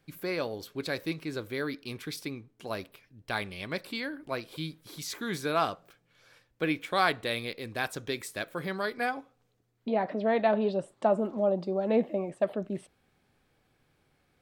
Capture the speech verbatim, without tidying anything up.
he fails, which I think is a very interesting, like, dynamic here. Like, he, he screws it up, but he tried, dang it, and that's a big step for him right now. Yeah, because right now he just doesn't want to do anything except for be...